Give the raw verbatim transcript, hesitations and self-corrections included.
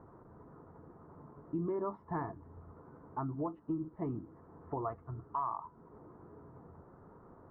He made us stand and watch him paint for like an hour.